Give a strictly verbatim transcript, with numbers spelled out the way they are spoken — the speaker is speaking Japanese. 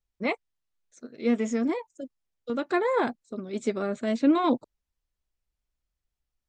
ね。そう、嫌ですよね。そそう、だから、その一番最初の